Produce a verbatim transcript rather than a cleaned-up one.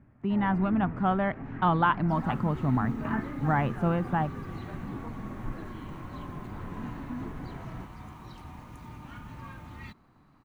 Being as women of color, a lot in multicultural markets, right? So it's like,